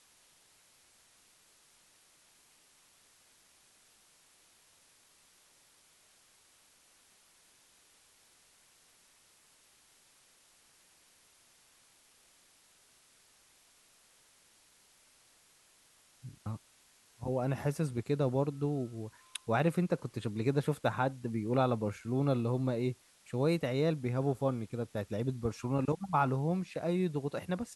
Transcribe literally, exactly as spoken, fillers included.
آه، هو انا حاسس بكده برضو و... وعارف انت كنت قبل كده شفت حد بيقول على برشلونة اللي هم ايه، شوية عيال بيهابوا فن كده بتاعت لعيبة برشلونة اللي هم ما عليهمش اي ضغوط، احنا بس